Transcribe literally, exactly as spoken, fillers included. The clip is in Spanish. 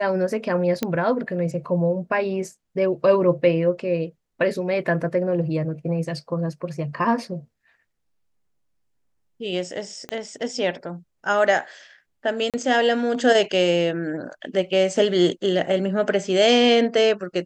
sea, uno se queda muy asombrado porque uno dice como un país de, europeo que presume de tanta tecnología no tiene esas cosas por si acaso. Sí, es, es, es, es cierto. Ahora, también se habla mucho de que, mm, de que es el, el el mismo presidente, porque